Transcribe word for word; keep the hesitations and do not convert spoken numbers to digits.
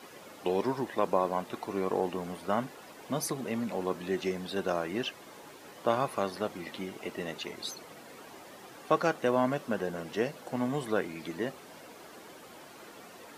doğru ruhla bağlantı kuruyor olduğumuzdan nasıl emin olabileceğimize dair daha fazla bilgi edineceğiz. Fakat devam etmeden önce konumuzla ilgili